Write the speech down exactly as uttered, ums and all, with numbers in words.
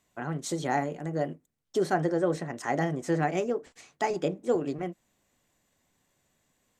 然后你吃起来那个，就算这个肉是很柴，但是你吃出来，哎，又带一点肉里面